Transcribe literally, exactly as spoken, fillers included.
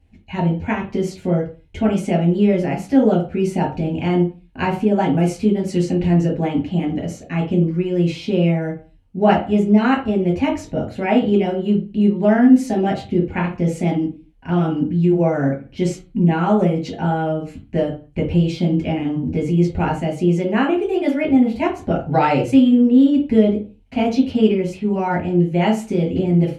having practiced for twenty-seven years, I still love precepting, and I feel like my students are sometimes a blank canvas. I can really share what is not in the textbooks, right? You know, you, you learn so much through practice and um, your just knowledge of the, the patient and disease processes, and not everything is written in a textbook. Right. So you need good educators who are invested in the